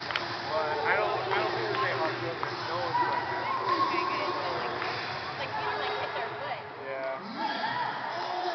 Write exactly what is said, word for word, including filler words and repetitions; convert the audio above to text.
But I don't, I don't think there's any hospital. There's no one like that. Okay, good. Like, like people like hit their foot. Yeah.